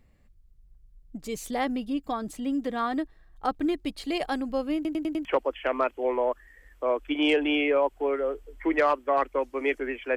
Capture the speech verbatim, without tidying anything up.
जिसलै मिगी कौंसलिंग दुरान अपने पिछले अनुभवें